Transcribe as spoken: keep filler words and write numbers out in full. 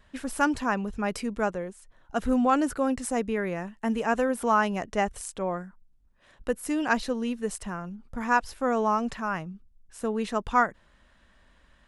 For some time with my two brothers, of whom one is going to Siberia and the other is lying at death's door. But soon I shall leave this town, perhaps for a long time, so we shall part.